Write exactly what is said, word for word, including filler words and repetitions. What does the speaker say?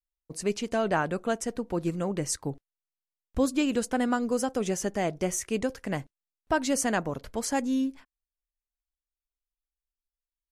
Cvičitel dá do klece tu podivnou desku. Později dostane Mango za to, že se té desky dotkne, pak že se na bord posadí